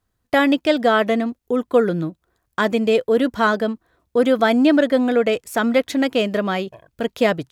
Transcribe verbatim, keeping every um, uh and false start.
Botanical ഗാർഡനും ഉൾക്കൊള്ളുന്നു, അതിന്റെ ഒരു ഭാഗം ഒരു വന്യമൃഗങ്ങളുടെ സംരക്ഷണ കേന്ദ്രമായി പ്രഖ്യാപിച്ചു.